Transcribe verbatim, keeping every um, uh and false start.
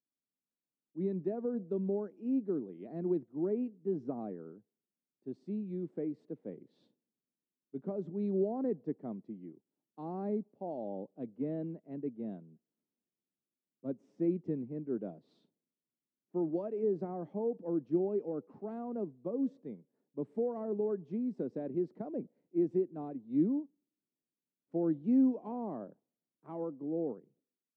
We endeavored the more eagerly and with great desire to see you face to face, because we wanted to come to you, I, Paul, again and again. But Satan hindered us. For what is our hope or joy or crown of boasting before our Lord Jesus at his coming? Is it not you? For you are our glory